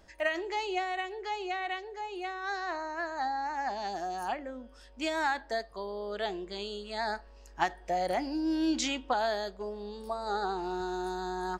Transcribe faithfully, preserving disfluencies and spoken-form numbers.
ರಂಗಯ್ಯ ರಂಗಯ್ಯ ರಂಗಯ್ಯ ಅಳು ದ್ಯಾತಕೋ ರಂಗಯ್ಯ ಅತ್ತರಂಜಿ ಪಗುಮ್ಮ